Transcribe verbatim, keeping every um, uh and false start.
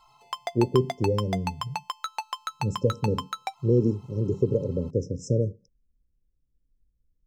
وكنت يعني مستثمر مالي، عندي خبرة أربعتاشر سنة.